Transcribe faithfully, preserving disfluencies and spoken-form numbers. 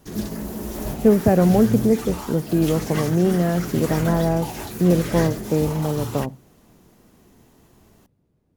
Se usaron múltiples explosivos como minas y granadas y el cóctel molotov.